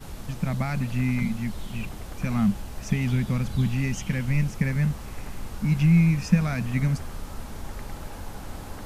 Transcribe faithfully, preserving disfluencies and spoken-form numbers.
de trabalho, de, de, de, sei lá, seis, oito horas por dia, escrevendo, escrevendo, e de, sei lá, de, digamos,